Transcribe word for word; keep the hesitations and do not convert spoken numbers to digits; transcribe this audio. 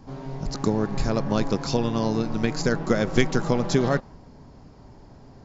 That's Gordon Kellett, Michael Cullen all in the mix there. Victor Cullen too hard.